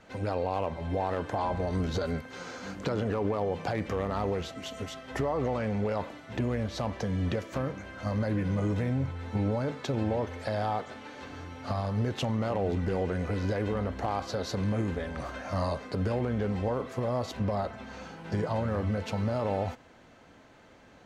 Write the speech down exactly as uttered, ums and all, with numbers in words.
We've got a lot of water problems and doesn't go well with paper, and I was struggling with doing something different, uh, maybe moving. Went to look at uh, Mitchell Metals building because they were in the process of moving. Uh, the building didn't work for us, but the owner of Mitchell Metal